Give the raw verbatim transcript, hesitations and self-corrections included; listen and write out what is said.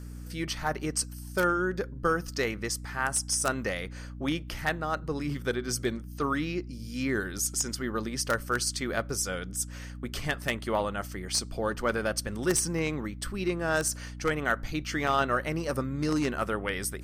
Refuge had its third birthday this past Sunday. We cannot believe that it has been three years since we released our first two episodes. We can't thank you all enough for your support, whether that's been listening, retweeting us, joining our Patreon, or any of a million other ways that